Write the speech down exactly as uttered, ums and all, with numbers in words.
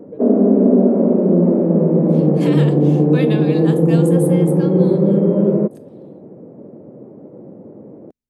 Bueno, en las causas es como un